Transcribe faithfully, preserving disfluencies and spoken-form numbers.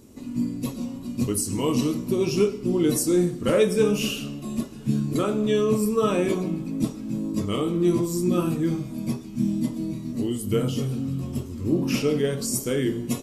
Быть может, тоже улицей пройдешь, но не узнаю, но не узнаю. Пусть даже в двух шагах стою.